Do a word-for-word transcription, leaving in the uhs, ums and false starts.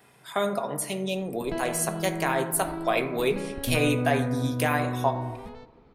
香港菁英會第十一屆執委會暨第二屆學